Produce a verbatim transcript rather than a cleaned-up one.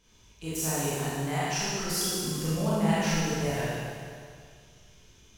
It's a, a natural crystal. The more natural, the better.